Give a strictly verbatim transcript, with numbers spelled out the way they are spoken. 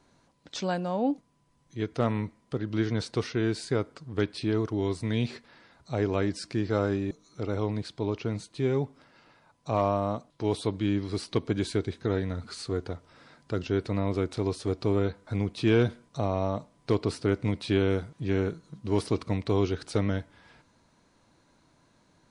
členov. Je tam približne stošesťdesiat vetiev rôznych, aj laických, aj reholných spoločenstiev a pôsobí v stopäťdesiatich krajinách sveta. Takže je to naozaj celosvetové hnutie a toto stretnutie je dôsledkom toho, že chceme